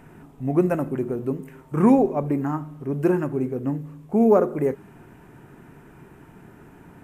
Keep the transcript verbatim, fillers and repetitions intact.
முகுந்தனை குறிக்கிறதும், ரு அப்படின்னா ருத்ரனை குறிக்கிறதும், கூ வரக்கூடிய